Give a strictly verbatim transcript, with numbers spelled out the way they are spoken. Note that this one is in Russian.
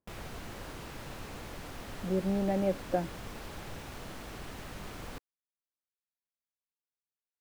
Верни на место.